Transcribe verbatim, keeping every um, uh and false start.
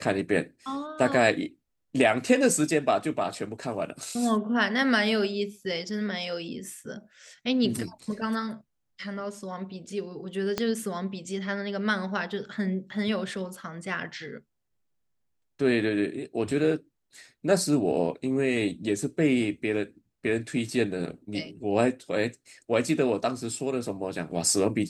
看一遍，大哦，概一两天的时间吧，就把它全部看完了。这么快，那蛮有意思诶，真的蛮有意思。哎，你看，嗯哼，我们刚刚谈到《死亡笔记》，我我觉得就是《死亡笔记》它的那个漫画就很很有收藏价值。对对对，我觉得那时我因为也是被别人别人推荐的，你对，我还我还我还记得我当时说的什么，讲哇，《死亡笔记》